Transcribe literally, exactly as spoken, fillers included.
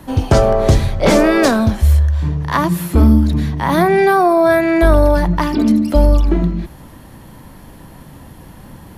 Enough, I fooled. I know, I know I acted bold.